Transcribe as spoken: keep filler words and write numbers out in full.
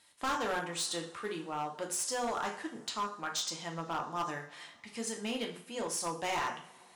Father understood pretty well, but still I couldn't talk much to him about Mother because it made him feel so bad.